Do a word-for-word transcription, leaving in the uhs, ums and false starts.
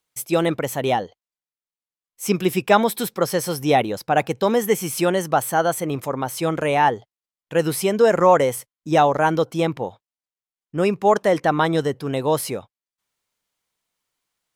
Gestión empresarial. Simplificamos tus procesos diarios para que tomes decisiones basadas en información real, reduciendo errores y ahorrando tiempo. No importa el tamaño de tu negocio.